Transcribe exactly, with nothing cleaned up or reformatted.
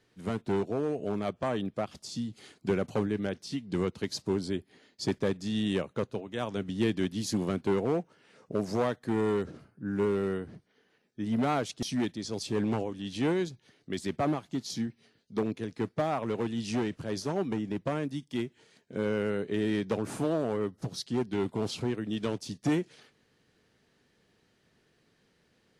vingt euros, on n'a pas une partie de la problématique de votre exposé. C'est-à-dire, quand on regarde un billet de dix ou vingt euros, on voit que l'image qui est dessus est essentiellement religieuse, mais ce n'est pas marqué dessus. Donc, quelque part, le religieux est présent, mais il n'est pas indiqué. Euh, et dans le fond, euh, pour ce qui est de construire une identité,